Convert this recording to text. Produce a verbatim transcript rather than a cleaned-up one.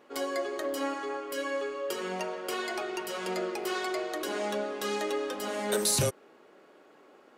I'm so